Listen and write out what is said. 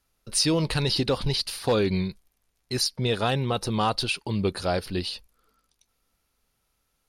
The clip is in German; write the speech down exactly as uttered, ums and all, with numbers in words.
Argumentation kann ich jedoch nicht folgen, ist mir rein mathematisch unbegreiflich.